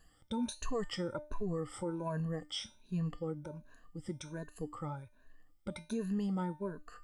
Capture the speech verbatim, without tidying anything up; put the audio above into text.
"Don't torture a poor, forlorn wretch," he implored them with a dreadful cry, "but give me my work.